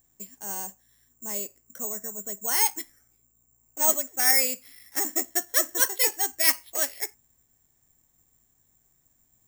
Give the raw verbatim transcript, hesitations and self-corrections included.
uh, my coworker was like, what? And I was like, sorry. I'm watching The Bachelor.